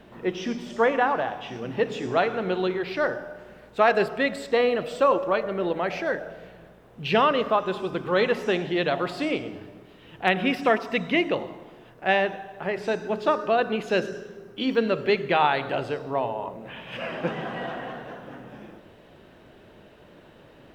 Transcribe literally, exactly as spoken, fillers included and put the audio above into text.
It shoots straight out at you and hits you right in the middle of your shirt. So I had this big stain of soap right in the middle of my shirt. Johnny thought this was the greatest thing he had ever seen. And he starts to giggle. And I said, "What's up, bud?" And he says, "Even the big guy does it wrong."